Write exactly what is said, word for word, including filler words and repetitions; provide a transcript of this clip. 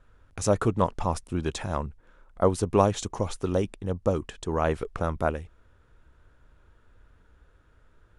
As I could not pass through the town, I was obliged to cross the lake in a boat to arrive at Plainpalais.